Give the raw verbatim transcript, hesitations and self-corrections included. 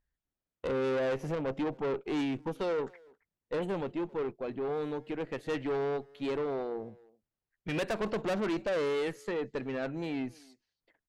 Eh, ese es el motivo por, y justo ese es el motivo por el cual yo no quiero ejercer. Yo quiero, mi meta a corto plazo ahorita es eh, terminar mis